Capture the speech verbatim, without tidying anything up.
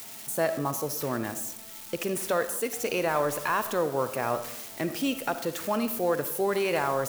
Onset muscle soreness. It can start six to eight hours after a workout and peak up to twenty-four to forty-eight hours